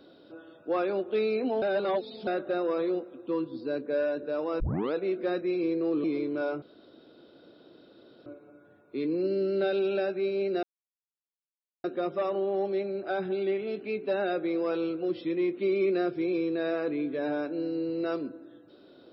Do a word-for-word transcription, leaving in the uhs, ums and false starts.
ويقيمون الصلاة ويؤتوا الزكاة وذلك دين القيمة إن الذين كفروا من أهل الكتاب والمشركين في نار جهنم